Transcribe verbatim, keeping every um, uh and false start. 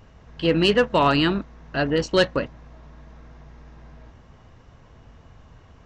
give me the volume of this liquid.